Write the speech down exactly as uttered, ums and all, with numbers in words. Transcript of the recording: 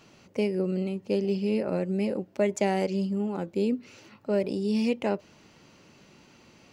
घूमने के लिए और मैं ऊपर जा रही हूँ अभी। और ये है टॉप